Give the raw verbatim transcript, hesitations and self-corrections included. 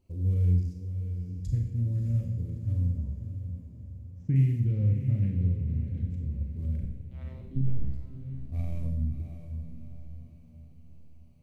was intentional or not, but I don't know. Seemed uh, kind of intentional, but um,